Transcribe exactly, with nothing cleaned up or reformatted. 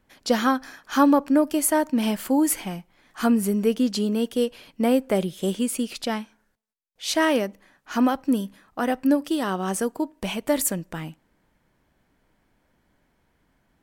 जहाँ हम अपनों के साथ महफूज हैं, हम जिंदगी जीने के नए तरीके ही सीख जाएं। शायद हम अपनी और अपनों की आवाज़ों को बेहतर सुन पाएं।